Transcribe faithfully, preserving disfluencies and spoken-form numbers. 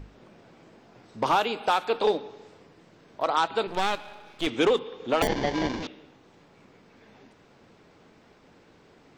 बाहरी ताकतों और आतंकवाद के विरुद्ध लड़ाई लड़ने में